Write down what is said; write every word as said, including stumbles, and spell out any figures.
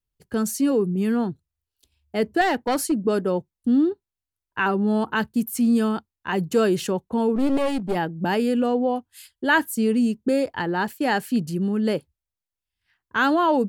kan sí òmíràn. Ẹ̀tọ́ ẹ̀kọ́ sì gbọdọ̀ kún àwọn akitiyan àjọ ìṣọ̀kan orílẹ̀-èdè àgbáyé lọ́wọ́ láti rí i pé àlàáfíà fìdí múlẹ̀. Àwọn òbí